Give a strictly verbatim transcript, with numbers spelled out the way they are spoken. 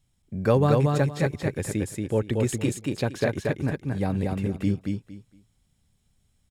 ꯒꯣꯋꯥꯒꯤ ꯆꯥꯛꯆꯥ-ꯏꯊꯛ ꯑꯁꯤ ꯄꯣꯔꯇꯨꯒꯤꯖꯀꯤ ꯆꯥꯛꯆꯥ-ꯏꯊꯛꯅ ꯌꯥꯝꯅ ꯏꯊꯤꯜ ꯄꯤ꯫